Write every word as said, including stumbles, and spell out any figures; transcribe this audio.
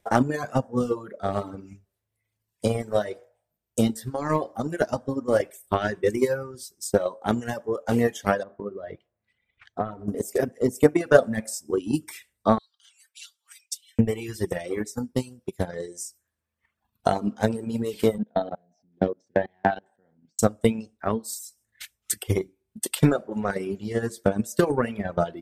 I'm gonna upload um and like and tomorrow I'm gonna upload like five videos. So I'm gonna upload I'm gonna try to upload like um it's gonna it's gonna be about next week. Um I'm gonna be uploading ten videos a day or something because um I'm gonna be making uh notes that I had from something else to get to come up with my ideas, but I'm still running out of ideas.